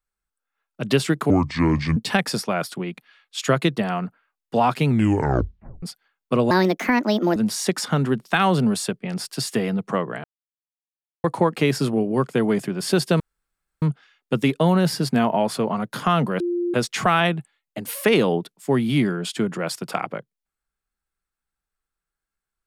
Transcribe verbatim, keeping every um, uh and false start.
A district court judge in Texas last week struck it down, blocking new applications, but allowing the currently more than six hundred thousand recipients to stay in the program. More court cases will work their way through the system, but the onus is now also on a Congress that has tried and failed for years to address the topic.